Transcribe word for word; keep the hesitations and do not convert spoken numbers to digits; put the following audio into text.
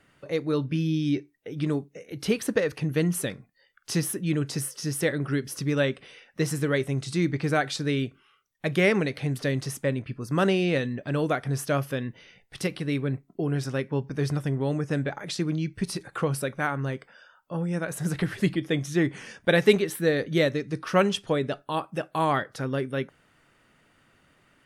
It will be, you know, it takes a bit of convincing to, you know, to, to certain groups to be like, this is the right thing to do, because actually, again, when it comes down to spending people's money and, and all that kind of stuff, and particularly when owners are like, well, but there's nothing wrong with them. But actually, when you put it across like that, I'm like, oh yeah, that sounds like a really good thing to do. But I think it's the, yeah, the, the crunch point, the art, the art, I like, like,